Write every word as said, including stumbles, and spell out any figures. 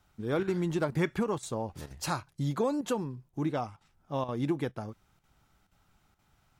열린민주당 대표로서 네. 자 이건 좀 우리가 어, 이루겠다.